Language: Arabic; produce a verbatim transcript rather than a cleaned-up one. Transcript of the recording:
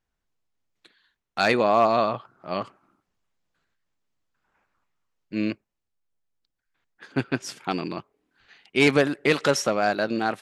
ايوه اه اه اه امم سبحان الله. ايه بل... ايه القصه بقى، لازم نعرف